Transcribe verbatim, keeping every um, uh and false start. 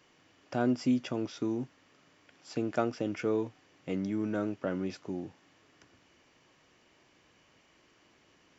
Tan Si Chong Su Sengkang Central and Yu Neng Primary School